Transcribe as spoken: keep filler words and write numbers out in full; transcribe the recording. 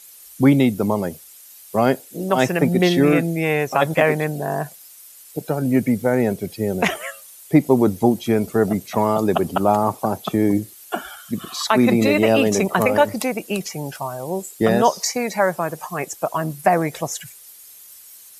We need the money, right? Not I in a million years I'm going in there. But darling, you'd be very entertaining. People would vote you in for every trial. They would laugh at you. I could do the eating. I think I could do the eating trials. Yes. I'm not too terrified of heights, but I'm very claustrophobic.